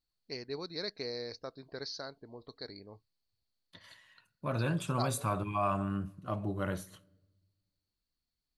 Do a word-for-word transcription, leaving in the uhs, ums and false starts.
e devo dire che è stato interessante, molto carino. Guarda, io non Sei ci sono mai stato? stato a, a Bucarest.